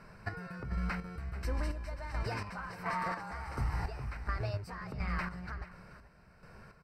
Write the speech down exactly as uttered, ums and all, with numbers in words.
Do we hit the ground? Yeah. Yeah. I'm in charge now. I'm